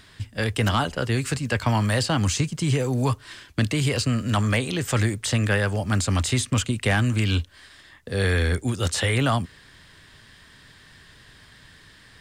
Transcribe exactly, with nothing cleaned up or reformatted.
øh, generelt, og det er jo ikke fordi, der kommer masser af musik i de her uger, men det her sådan normale forløb, tænker jeg, hvor man som artist måske gerne vil øh, ud og tale om.